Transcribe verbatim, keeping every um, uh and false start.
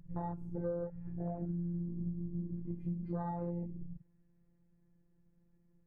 faster, and if you try it,